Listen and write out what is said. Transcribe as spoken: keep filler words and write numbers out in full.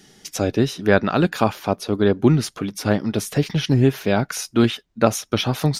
Gleichzeitig werden alle Kraftfahrzeuge der Bundespolizei und des Technischen Hilfswerks durch das Beschaffungsrecht